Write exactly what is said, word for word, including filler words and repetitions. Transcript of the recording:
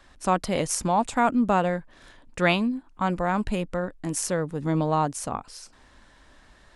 Sauté a small trout in butter, drain on brown paper, and serve with remoulade sauce.